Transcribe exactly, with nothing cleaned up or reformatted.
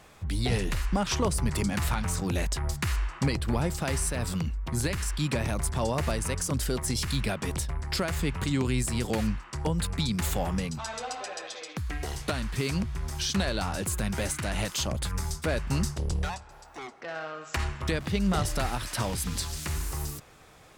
Biel, mach Schluss mit dem Empfangsroulette. Mit Wi-Fi sieben, sechs Gigahertz Power bei sechsundvierzig Gigabit, Traffic-Priorisierung und Beamforming. Dein Ping schneller als dein bester Headshot. Wetten? Der Pingmaster achttausend.